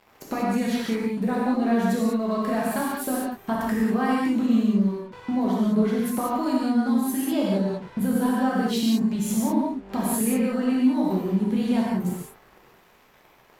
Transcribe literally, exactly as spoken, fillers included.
С поддержкой дракона, рожденного красавца, открывает блин. Можно бы жить спокойно, но следом за загадочным письмом последовали новые неприятности.